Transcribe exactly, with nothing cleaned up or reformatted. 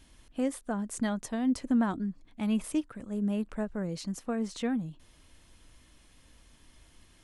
His thoughts now turned to the mountain, and he secretly made preparations for his journey.